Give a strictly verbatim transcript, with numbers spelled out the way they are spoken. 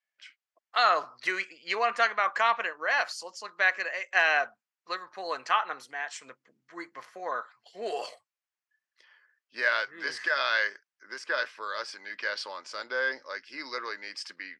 Oh, do you, you want to talk about competent refs? Let's look back at uh, Liverpool and Tottenham's match from the week before. Whoa. Yeah, this guy, this guy for us in Newcastle on Sunday, like he literally needs to be